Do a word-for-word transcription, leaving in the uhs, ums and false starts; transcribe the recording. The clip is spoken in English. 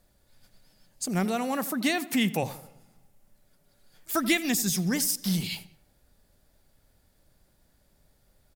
Sometimes I don't want to forgive people. Forgiveness is risky.